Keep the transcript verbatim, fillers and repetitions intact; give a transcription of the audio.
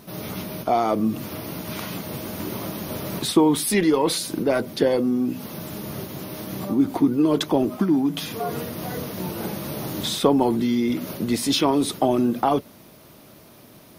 um, so serious that um, we could not conclude some of the decisions on how